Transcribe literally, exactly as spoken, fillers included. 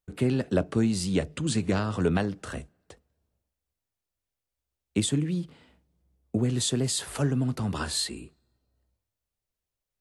lequel la poésie à tous égards le maltraite, et celui où elle se laisse follement embrasser.